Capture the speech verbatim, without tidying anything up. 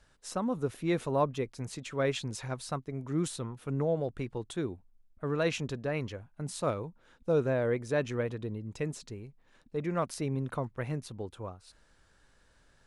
Some of the fearful objects and situations have something gruesome for normal people too, a relation to danger, and so, though they are exaggerated in intensity, they do not seem incomprehensible to us.